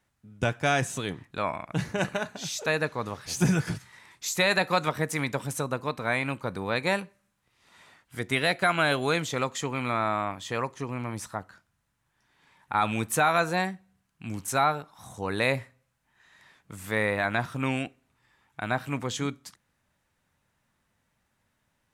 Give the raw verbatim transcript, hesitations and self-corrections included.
דקה עשרים. לא, שתי דקות וחצי. שתי דקות. שתי דקות וחצי מתוך עשר דקות ראינו כדורגל, ותראה כמה אירועים שלא קשורים, ל... שלא קשורים למשחק. המוצר הזה, מוצר חולה, ואנחנו אנחנו פשוט